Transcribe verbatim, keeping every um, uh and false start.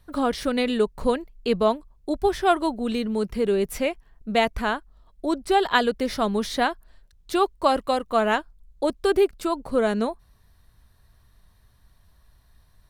ঘর্ষণের লক্ষণ এবং উপসর্গগুলির মধ্যে রয়েছে ব্যথা, উজ্জ্বল আলোতে সমস্যা, চোখ করকর করা, অত্যধিক চোখ ঘোরানো।